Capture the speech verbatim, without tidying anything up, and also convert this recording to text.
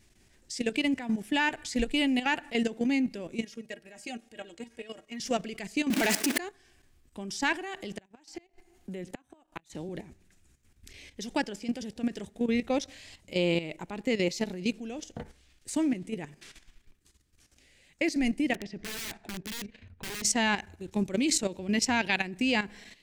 Si lo quieren camuflar, si lo quieren negar, el documento y en su interpretación, pero lo que es peor, en su aplicación práctica, consagra el trasvase del Tajo al Segura. Esos cuatrocientos hectómetros cúbicos, eh, aparte de ser ridículos, son mentira. Es mentira que se pueda cumplir con ese compromiso, con esa garantía